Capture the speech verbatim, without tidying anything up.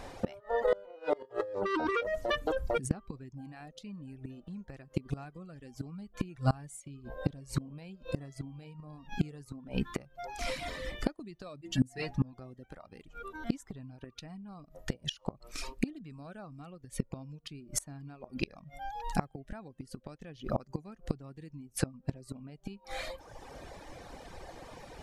Zapovedni način ili imperativ glagola razumeti glasi razumej, razumejmo i razumejte. Kako bi to običan svet mogao da proveri? Iskreno rečeno, teško. Ili bi morao malo da se pomuči sa analogijom. Ako u pravopisu potraži odgovor pod odrednicom razumeti,